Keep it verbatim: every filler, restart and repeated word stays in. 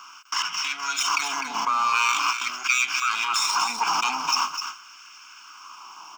He was killed by Yuri Fayez in the London